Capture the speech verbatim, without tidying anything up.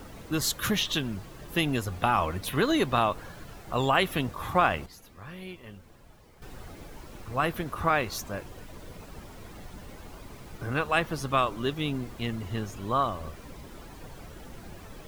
this Christian thing is about. It's really about a life in Christ, right? And life in Christ, that and that life is about living in His love.